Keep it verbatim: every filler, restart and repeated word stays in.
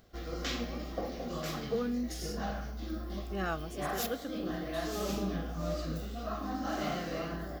Und ja, was ist der dritte Punkt?